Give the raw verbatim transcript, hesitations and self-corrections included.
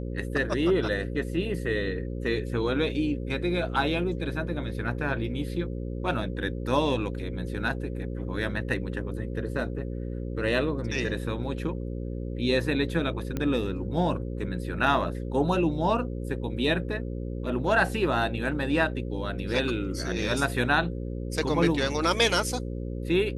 Es terrible, es que sí, se, se, se vuelve, y fíjate que hay algo interesante que mencionaste al inicio, bueno, entre todo lo que mencionaste, que pues, obviamente hay muchas cosas interesantes, pero hay algo que me Sí, interesó mucho, y es el hecho de la cuestión de lo del humor que mencionabas, cómo el humor se convierte, el humor así va a nivel mediático, a se, nivel, a sí, nivel es- nacional, se cómo el convirtió en humor, una amenaza. sí,